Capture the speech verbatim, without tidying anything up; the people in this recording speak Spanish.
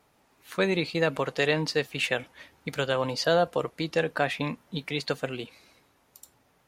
Fue dirigida por Terence Fisher y protagonizada por Peter Cushing y Christopher Lee.